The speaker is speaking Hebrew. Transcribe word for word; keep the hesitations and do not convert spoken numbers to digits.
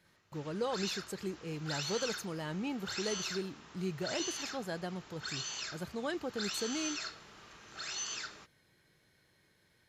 גורלו, מי שצריך לעבוד על עצמו, להאמין וכולי, בשביל להיגאל בסופו זה האדם הפרטי. אז אנחנו רואים פה את הניצנים